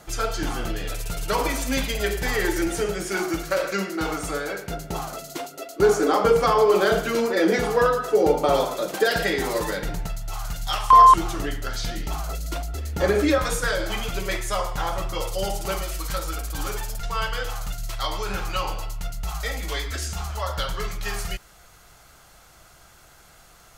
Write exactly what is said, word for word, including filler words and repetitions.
touches in there. Don't be sneaking your fears until this is that that dude never said. Listen, I've been following that dude and his work for about a decade already. I fucks with Tariq Nasheed. And if he ever said we need to make South Africa off limits because of the political climate, I would have known. Anyway, this is the part that really gets me.